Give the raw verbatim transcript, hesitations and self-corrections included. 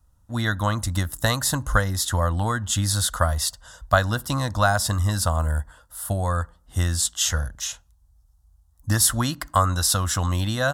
We are going to give thanks and praise to our Lord Jesus Christ by lifting a glass in his honor for his church. This week on the social media,